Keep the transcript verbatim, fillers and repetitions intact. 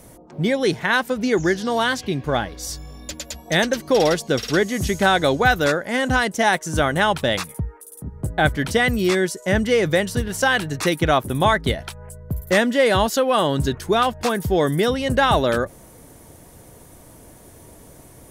nearly half of the original asking price. And of course, the frigid Chicago weather and high taxes aren't helping. After ten years, M J eventually decided to take it off the market. M J also owns a twelve point four million dollars